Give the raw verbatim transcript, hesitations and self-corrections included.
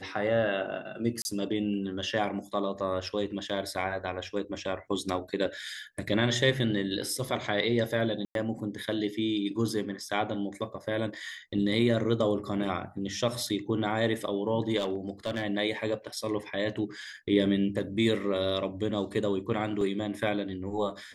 حياة ميكس ما بين مشاعر مختلطة، شوية مشاعر سعادة على شوية مشاعر حزن أو كده. لكن أنا شايف إن الصفة الحقيقية فعلا إن هي ممكن تخلي فيه جزء من السعادة المطلقة فعلا، إن هي الرضا والقناعة، إن الشخص يكون عارف أو راضي أو مقتنع إن أي حاجة بتحصل له في حياته هي من تدبير آه، ربنا وكده، ويكون عنده إيمان فعلا إن هو